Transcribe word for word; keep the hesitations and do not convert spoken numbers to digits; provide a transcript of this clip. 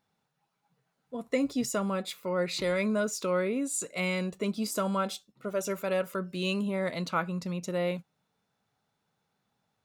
Well, thank you so much for sharing those stories. And thank you so much, Professor Ferrer, for being here and talking to me today.